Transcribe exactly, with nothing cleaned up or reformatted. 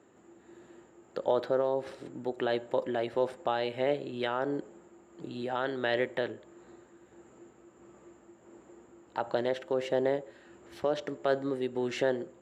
तो author of book life life of पाई है यान यान मैरिटल। आपका नेक्स्ट क्वेश्चन है फर्स्ट पद्म विभूषण